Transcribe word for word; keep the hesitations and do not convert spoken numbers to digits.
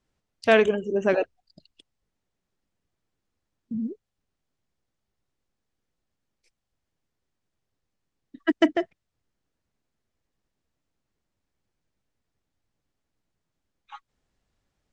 Claro que no se les haga. Ujú.